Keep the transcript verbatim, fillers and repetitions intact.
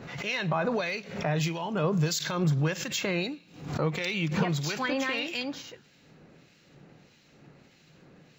And by the way, as you all know, this comes with the chain. Okay, it comes yep, with the chain. twenty-nine inch.